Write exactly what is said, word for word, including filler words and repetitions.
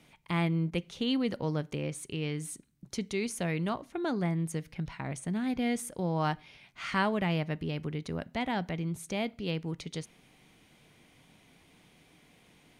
And the key with all of this is to do so not from a lens of comparisonitis or how would I ever be able to do it better, but instead be able to just